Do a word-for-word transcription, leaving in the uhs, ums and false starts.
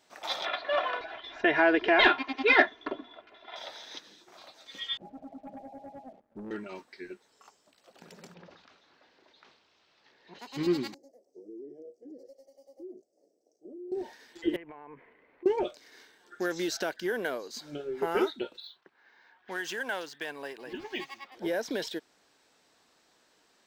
Say hi to the cat? Yeah, here. We're no kids. Mm. Hey, Mom. What? Where have you stuck your nose? No, your huh? Nose. Where's your nose been lately? Yes, Mister